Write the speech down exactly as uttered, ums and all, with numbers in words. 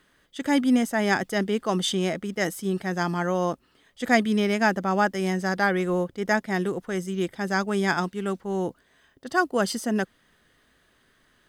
ရခိုင်ပြည်နယ်ဆိုင်ရာအကြံပေးကော်မရှင်ရဲ့အပြီးသက်စီရင်ခံစာမှာတော့ရခိုင်ပြည်နယ်ကတဘာဝတယံဇာတတွေကိုဒေသခံလူအဖွဲ့အစည်းတွေခန်းစားခွင့်ရအောင်ပြုလုပ်ဖို့တစ်ထောင်ကိုယ်ရာရှစ်ဆယ်နှစ်